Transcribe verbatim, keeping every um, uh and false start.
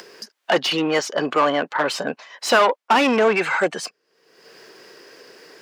a genius and brilliant person. So I know you've heard this